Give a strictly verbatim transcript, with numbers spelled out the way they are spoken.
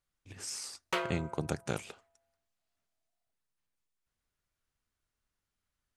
en contactarla.